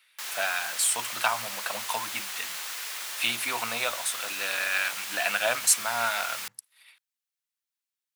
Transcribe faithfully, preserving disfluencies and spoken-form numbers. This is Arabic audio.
فالصوت بتاعهم هم كمان قوي جدا. في في اغنيه لأص- ل- لانغام اسمها